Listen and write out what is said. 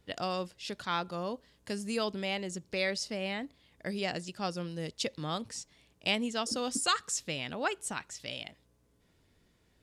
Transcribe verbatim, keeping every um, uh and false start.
of Chicago, because the old man is a Bears fan, or he as he calls them, the Chipmunks, and he's also a Sox fan, a White Sox fan.